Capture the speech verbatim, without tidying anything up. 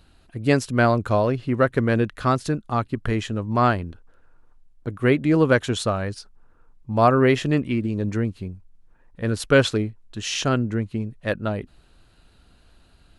Against melancholy, he recommended constant occupation of mind, a great deal of exercise, moderation in eating and drinking, and especially to shun drinking at night.